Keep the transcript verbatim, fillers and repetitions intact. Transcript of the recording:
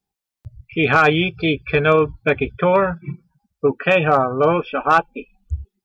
Ki haiti kenod begitor, bukeha lo shahati.